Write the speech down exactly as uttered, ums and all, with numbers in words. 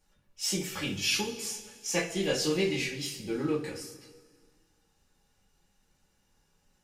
Siegfried Schultz s'active à sauver des Juifs de l'Holocauste.